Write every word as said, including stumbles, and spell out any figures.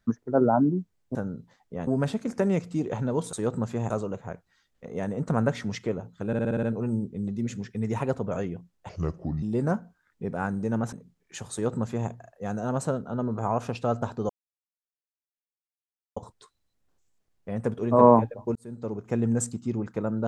المشكله اللي عندي. مثلا يعني ومشاكل تانية كتير. احنا بص شخصياتنا فيها، عايز اقول لك حاجه، يعني انت ما عندكش مشكله، خلينا نقول ان إن دي مش مش ان دي حاجه طبيعيه. احنا كلنا بيبقى عندنا مثلا شخصياتنا فيها. يعني انا مثلا انا ما بعرفش اشتغل تحت ضغط. يعني انت بتقول انت اه. بتكلم كول سنتر وبتكلم ناس كتير والكلام ده.